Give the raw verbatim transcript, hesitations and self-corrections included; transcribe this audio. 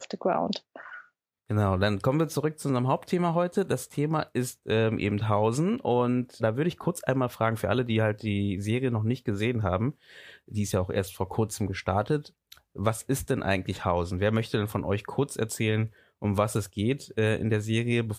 the ground. Genau, dann kommen wir zurück zu unserem Hauptthema heute. Das Thema ist ähm, eben Hausen und da würde ich kurz einmal fragen, für alle, die halt die Serie noch nicht gesehen haben, die ist ja auch erst vor kurzem gestartet, was ist denn eigentlich Hausen? Wer möchte denn von euch kurz erzählen, um was es geht äh, in der Serie,